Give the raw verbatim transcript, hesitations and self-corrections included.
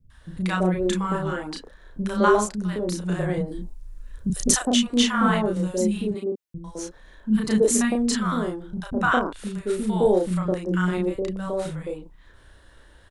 gathering twilight, the last glimpse of Erin, the touching chime of those evening bells, and at the same time a bat flew forth from the ivied belfry.